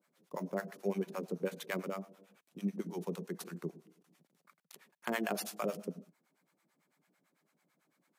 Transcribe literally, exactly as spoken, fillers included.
compact phone which has the best camera, you need to go for the Pixel two. And as far as the